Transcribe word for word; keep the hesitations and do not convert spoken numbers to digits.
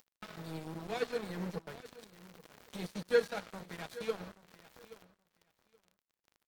ni en uruguayo ni en muchos países. Y existió esa cooperación